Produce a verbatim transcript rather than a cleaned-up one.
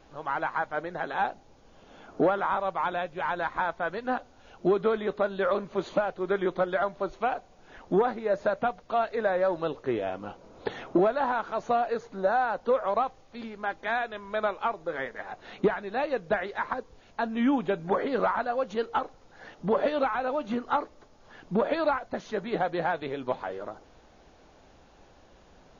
هم على حافة منها الآن، والعرب على على حافة منها، ودول يطلعون فوسفات ودول يطلعون فوسفات، وهي ستبقى إلى يوم القيامة، ولها خصائص لا تعرف في مكان من الأرض غيرها. يعني لا يدعي أحد أن يوجد بحيرة على وجه الأرض، بحيرة على وجه الأرض، بحيرة تشبيه بهذه البحيرة.